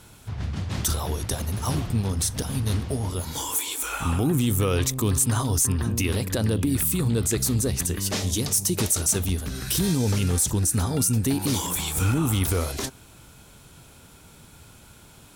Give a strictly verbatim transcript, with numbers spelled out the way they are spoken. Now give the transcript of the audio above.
Traue deinen Augen und deinen Ohren. Movie World. Movie World Gunzenhausen, direkt an der B vierhundertsechsundsechzig. Jetzt Tickets reservieren. kino Bindestrich gunzenhausen punkt de. Movie World. Movie World.